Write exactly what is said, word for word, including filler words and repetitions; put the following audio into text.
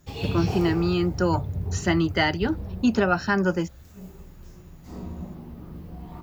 confinamiento sanitario y trabajando desde